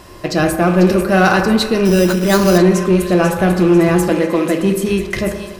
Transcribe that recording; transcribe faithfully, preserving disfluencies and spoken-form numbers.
aceasta, pentru că atunci când Ciprian Bălănescu este la startul unei astfel de competiții, cred